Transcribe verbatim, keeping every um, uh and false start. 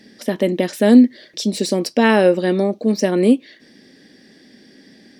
Certaines personnes qui ne se sentent pas vraiment concernées